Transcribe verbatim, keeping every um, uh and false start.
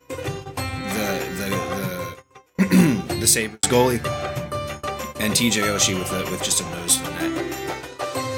the the the, the Sabres goalie, and T J Oshie with a, with just a nose for the net.